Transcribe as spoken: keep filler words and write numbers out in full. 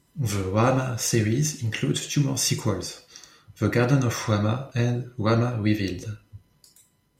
The Rama series includes two more sequels, "The Garden of Rama" and "Rama Revealed".